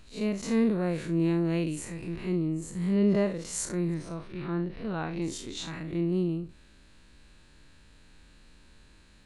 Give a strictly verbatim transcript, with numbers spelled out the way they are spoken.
She turned away from the young ladies, her companions, and had endeavored to screen herself behind the pillar against which I had been leaning.